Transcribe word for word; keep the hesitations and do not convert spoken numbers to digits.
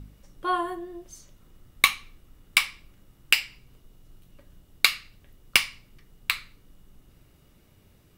buns.